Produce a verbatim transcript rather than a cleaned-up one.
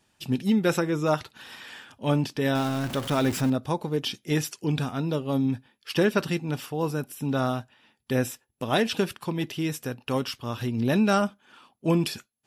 mit ihm besser gesagt. Und der Doktor Alexander Paukovic ist unter anderem stellvertretender Vorsitzender des Breitschriftkomitees der deutschsprachigen Länder und